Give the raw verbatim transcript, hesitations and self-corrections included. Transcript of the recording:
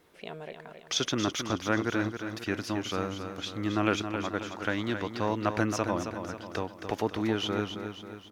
Przy czym na przykład Węgry twierdzą, że właśnie nie należy pomagać Ukrainie, bo to napędza wojnę. To powoduje, że